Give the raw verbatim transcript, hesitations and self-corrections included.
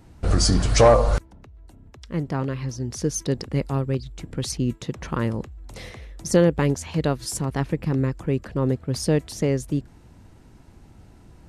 Proceed to trial. And Downer has insisted they are ready to proceed to trial. Standard Bank's head of South Africa Macroeconomic Research says the